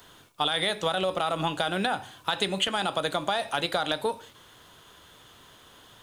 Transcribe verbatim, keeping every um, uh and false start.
అలాగే త్వరలో ప్రారంభం కానున్న అతి ముఖ్యమైన పథకంపై అధికారులకు